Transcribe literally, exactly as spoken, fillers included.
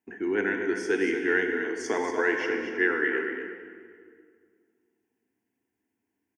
who entered the city during the celebration period.